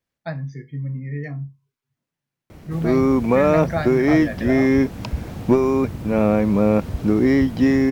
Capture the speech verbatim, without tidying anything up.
อ่านหนังสือพิมพ์วันนี้หรือยังรู้ไหมเรื่องดังกลางมีความหมายอะไรแล้ว